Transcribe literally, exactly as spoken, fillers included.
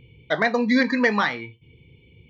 แต่แม่งต้องยื่นขึ้นใหม่